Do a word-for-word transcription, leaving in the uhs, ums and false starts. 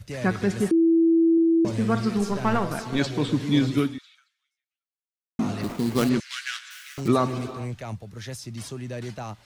Te kwestie są bardzo długofalowe. Nie sposób nie zgodzić. To są zaniedbania lat.